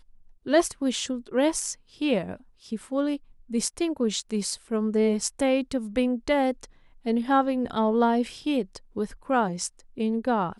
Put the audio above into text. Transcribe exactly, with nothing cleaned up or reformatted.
Lest we should rest here, he fully distinguished this from the state of being dead and having our life hid with Christ in God.